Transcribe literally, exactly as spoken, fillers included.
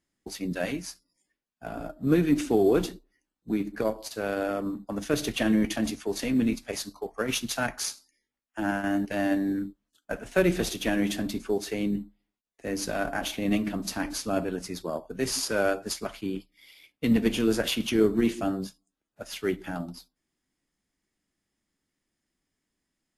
fourteen days. Uh, moving forward, we've got um, on the first of January twenty fourteen, we need to pay some corporation tax, and then at the thirty-first of January twenty fourteen, there's uh, actually an income tax liability as well. But this uh, this lucky individual is actually due a refund of three pounds.